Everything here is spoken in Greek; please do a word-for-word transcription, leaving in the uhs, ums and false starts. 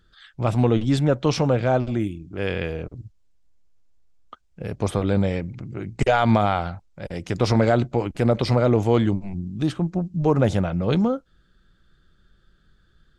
βαθμολογείς μια τόσο μεγάλη ε, ε, πώς το λένε, γκάμα ε, και, τόσο μεγάλη, και ένα τόσο μεγάλο volume δίσκων που μπορεί να έχει ένα νόημα.